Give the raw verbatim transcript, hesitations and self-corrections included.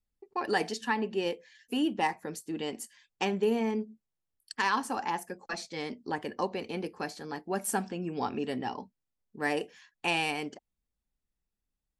like just trying to get feedback from students. And then I also ask a question, like an open-ended question, like, what's something you want me to know, right? And